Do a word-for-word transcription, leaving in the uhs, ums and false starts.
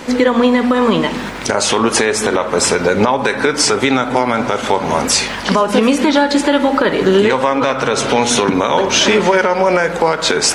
Inspiră mâine, poi mâine. Dar soluția este la P S D. N-au decât să vină cu oameni performanți. V-au trimis deja aceste revocări. Eu v-am dat răspunsul meu și voi rămâne cu acest.